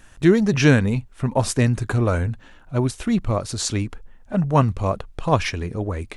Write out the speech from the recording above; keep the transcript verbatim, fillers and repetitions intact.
During the journey from Ostend to Cologne, I was three parts asleep and one part partially awake.